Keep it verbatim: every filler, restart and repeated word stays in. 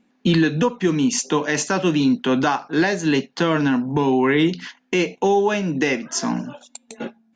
Il doppio misto è stato vinto da Lesley Turner Bowrey e Owen Davidson.